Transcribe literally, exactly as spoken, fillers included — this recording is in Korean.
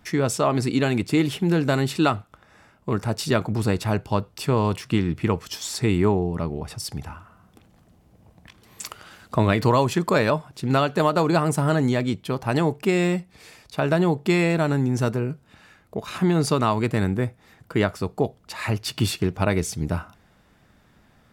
추위와 싸우면서 일하는 게 제일 힘들다는 신랑. 오늘 다치지 않고 무사히 잘 버텨주길 빌어주세요. 라고 하셨습니다. 건강히 돌아오실 거예요. 집 나갈 때마다 우리가 항상 하는 이야기 있죠. 다녀올게, 잘 다녀올게 라는 인사들 꼭 하면서 나오게 되는데 그 약속 꼭 잘 지키시길 바라겠습니다.